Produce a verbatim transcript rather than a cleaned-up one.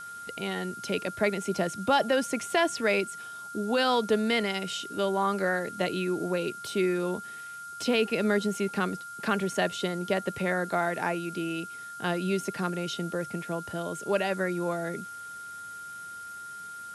and take a pregnancy test. But those success rates will diminish the longer that you wait to take emergency com- contraception, get the Paragard I U D, uh, use the combination birth control pills, whatever your